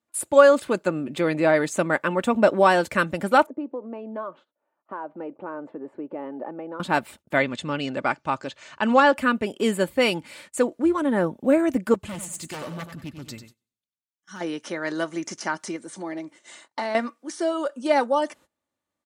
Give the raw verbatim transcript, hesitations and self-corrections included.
spoilt with them during the Irish summer, and we're talking about wild camping, because lots of people may not have made plans for this weekend and may not have very much money in their back pocket, and wild camping is a thing. So we want to know, where are the good places to go and what can people do? Hiya, Ciara. Lovely to chat to you this morning. Um, so, yeah, wild